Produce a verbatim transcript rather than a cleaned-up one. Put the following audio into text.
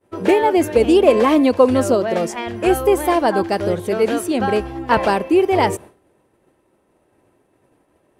Ven a despedir el año con nosotros. Este sábado catorce de diciembre, a partir de las